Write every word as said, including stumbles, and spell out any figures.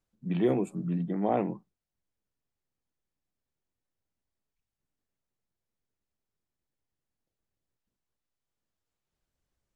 Biliyor musun? Bilgin var mı?